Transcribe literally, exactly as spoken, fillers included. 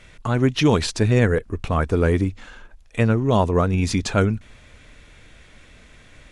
"I rejoice to hear it," replied the lady, in a rather uneasy tone.